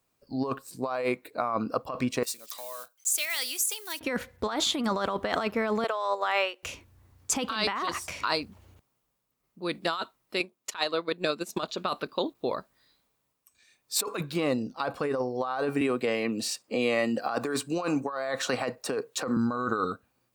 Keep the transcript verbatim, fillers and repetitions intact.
looked like um, a puppy chasing a car. Sarah, you seem like you're blushing a little bit, like you're a little, like, taken I back. Just, I would not think Tyler would know this much about the Cold War. So again, I played a lot of video games, and uh, there's one where I actually had to, to murder